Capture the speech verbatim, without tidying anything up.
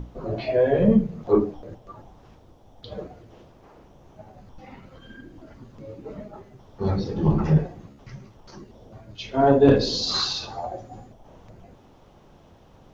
Okay. Try this.